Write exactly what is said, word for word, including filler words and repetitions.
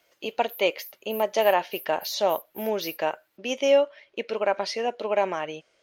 hipertext, imatge gràfica, so, música, vídeo i programació de programari.